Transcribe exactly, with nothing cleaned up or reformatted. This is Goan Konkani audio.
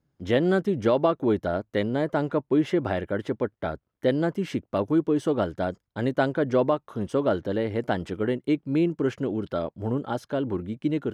जेन्ना तीं जॉबाक वयता तेन्नाय तांकां पयशे भायर काडचे पडटात, तेन्ना तीं शिकपाकूय पयसो घालतात आनी तांकां जॉबाक खंयचो घालतले हे तांचेकडेन एक मेन प्रस्न उरता म्हणून आजकाल भुरगीं कितें करतात